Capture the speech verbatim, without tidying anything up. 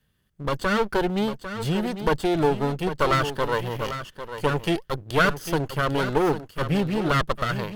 बचाव कर्मी जीवित बचे लोगों की तलाश कर रहे हैं क्योंकि अज्ञात संख्या में लोग अभी भी लापता हैं।